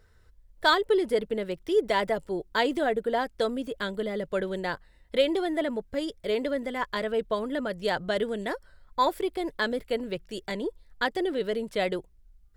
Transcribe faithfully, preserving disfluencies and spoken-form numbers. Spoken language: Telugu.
కాల్పులు జరిపిన వ్యక్తి దాదాపు ఐదు అడుగుల తొమ్మిది అంగుళాల పొడవున్న, రెండువందల ముప్పై, రెండువందల అరవై పౌండ్ల మధ్య బరువున్న ఆఫ్రికన్ అమెరికన్ వ్యక్తి అని అతను వివరించాడు.